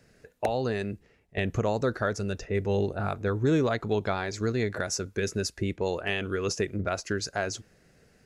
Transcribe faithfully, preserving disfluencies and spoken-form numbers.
all in and put all their cards on the table. Uh, they're really likable guys, really aggressive business people and real estate investors as